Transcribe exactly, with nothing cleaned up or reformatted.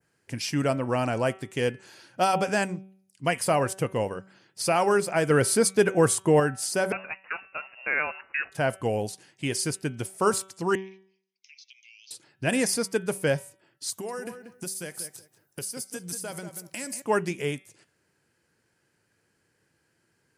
can shoot on the run. I like the kid. Uh, but then Mike Sowers took over. Sowers either assisted or scored seven half goals. He assisted the first three. Then he assisted the fifth, scored the sixth, assisted the seventh, and scored the eighth.